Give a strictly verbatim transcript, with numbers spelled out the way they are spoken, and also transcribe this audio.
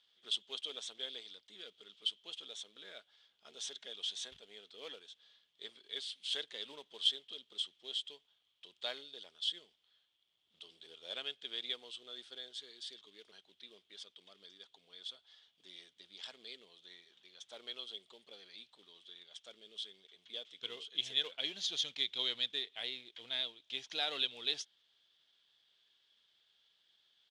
el presupuesto de la Asamblea Legislativa, pero el presupuesto de la Asamblea anda cerca de los sesenta millones de dólares. Es, es cerca del uno por ciento del presupuesto total de la nación. Donde verdaderamente veríamos una diferencia es si el gobierno ejecutivo empieza a tomar medidas como esa, de, de viajar menos, de, de gastar menos en compra de vehículos, de gastar menos en, en viáticos. Pero, etcétera. Ingeniero, hay una situación que, que obviamente hay una que es claro, le molesta.